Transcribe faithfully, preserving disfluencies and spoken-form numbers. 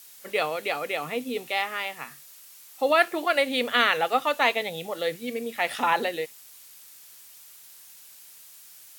เดี๋ยวเดี๋ยวเดี๋ยวให้ทีมแก้ให้ค่ะเพราะว่าทุกคนในทีมอ่านแล้วก็เข้าใจกันอย่างนี้หมดเลยพี่ไม่มีใครค้านอะไรเลย